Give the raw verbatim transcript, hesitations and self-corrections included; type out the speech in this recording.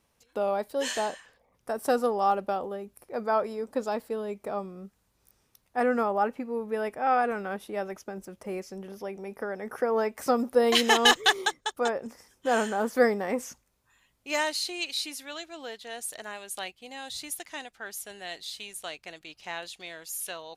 though. I feel like that that says a lot about like about you, because I feel like um I don't know, a lot of people would be like, oh, I don't know, she has expensive taste, and just like make her an acrylic something, you know. But I don't know, it's very nice. Yeah, she she's really religious, and I was like, you know, she's the kind of person that she's like going to be cashmere, silk,